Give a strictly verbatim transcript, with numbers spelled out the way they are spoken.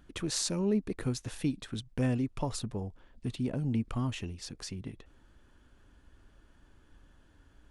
It was solely because the feat was barely possible that he only partially succeeded.